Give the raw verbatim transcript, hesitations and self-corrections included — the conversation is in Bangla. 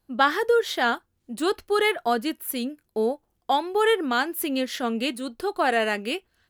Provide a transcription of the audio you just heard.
বাহাদুর শাহ যোধপুরের অজিত সিং ও অম্বরের মান সিংয়ের সঙ্গে যুদ্ধ করার আগে